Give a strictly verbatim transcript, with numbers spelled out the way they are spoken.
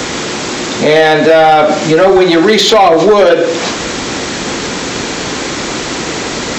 And, uh, you know, when you resaw wood,